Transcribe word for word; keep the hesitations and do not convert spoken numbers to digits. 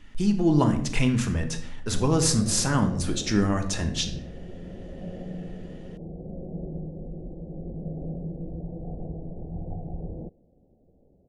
Feeble light came from it, as well as some sounds which drew our attention.